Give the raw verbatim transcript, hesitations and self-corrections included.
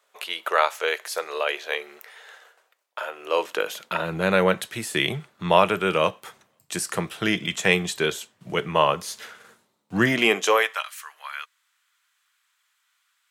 key graphics and lighting, and loved it. And then I went to P C, modded it up, just completely changed it with mods. Really enjoyed that for a while.